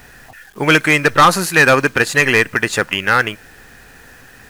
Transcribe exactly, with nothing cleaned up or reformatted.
உங்களுக்கு இந்த ப்ராசஸில் ஏதாவது பிரச்சனைகள் ஏற்பட்டுச்சு அப்படின்னா நீ